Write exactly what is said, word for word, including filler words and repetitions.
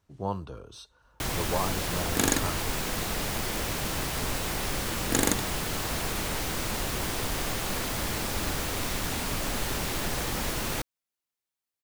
Wanders, the wise man found.